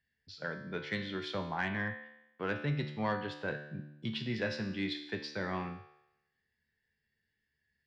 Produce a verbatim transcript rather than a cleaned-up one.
or the changes were so minor. But I think it's more of just that each of these S M Gs fits their own